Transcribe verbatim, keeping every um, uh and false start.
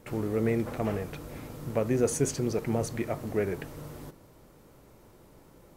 It will remain permanent, but these are systems that must be upgraded.